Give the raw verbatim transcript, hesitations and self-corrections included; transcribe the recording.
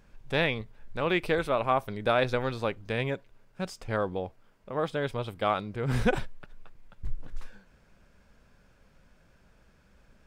Dang, nobody cares about Hoffman. He dies, and everyone's just like, dang it. That's terrible. The mercenaries must have gotten to him.